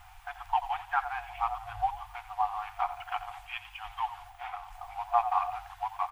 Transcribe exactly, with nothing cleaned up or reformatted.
Это composiția principală de votul pentru majoritatea, ca să fie niciun dubiu. Am votat altfel, că votat.